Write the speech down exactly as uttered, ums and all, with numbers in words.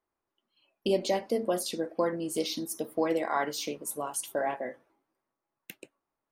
The objective was to record musicians before their artistry was lost forever.